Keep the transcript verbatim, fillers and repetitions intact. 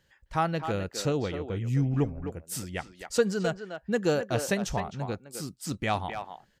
它那个车尾有个 U 弄那个字样，甚至呢那个呃 Sentra 那个字字标哈，